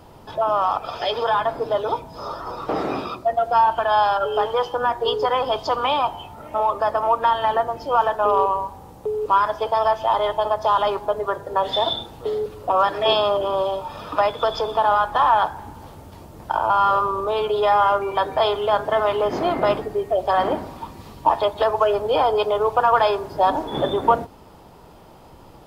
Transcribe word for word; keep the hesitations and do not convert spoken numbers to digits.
ఐదుగురు ఆడపిల్లలు. నేను ఒక అక్కడ పనిచేస్తున్న టీచరే హెచ్ఎంఏ గత మూడు నాలుగు నెలల నుంచి వాళ్ళను మానసికంగా శారీరకంగా చాలా ఇబ్బంది పెడుతున్నారు సార్. అవన్నీ బయటకు వచ్చిన తర్వాత మీడియా వీళ్ళంతా వెళ్ళి అందరం వెళ్ళేసి బయటకు తీసారు సార్. అది ఆ టెస్ట్లోకి పోయింది, అది నిరూపణ కూడా అయింది సార్. రిపోర్ట్